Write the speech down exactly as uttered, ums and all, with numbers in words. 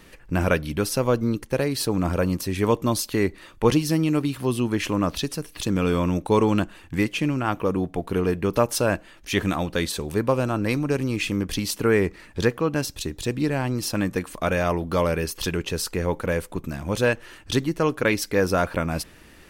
Nahradí dosavadní, které jsou na hranici životnosti. Pořízení nových vozů vyšlo na třicet tři milionů korun, většinu nákladů pokryly dotace. Všechna auta jsou vybavena nejmodernějšími přístroji, řekl dnes při přebírání sanitek v areálu Galerie Středočeského kraje v Kutné Hoře ředitel krajské záchranné